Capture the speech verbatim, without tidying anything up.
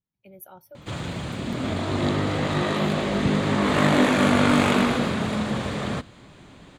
It is also